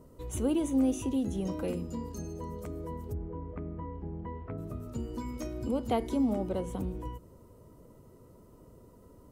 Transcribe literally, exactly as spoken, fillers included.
с вырезанной серединкой. Вот таким образом.